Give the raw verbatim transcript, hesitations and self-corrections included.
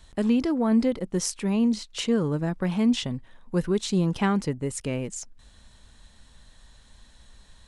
Alida wondered at the strange chill of apprehension with which she encountered this gaze.